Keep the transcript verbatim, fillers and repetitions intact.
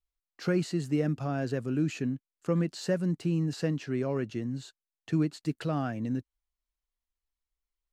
traces the empire's evolution from its seventeenth century origins to its decline in the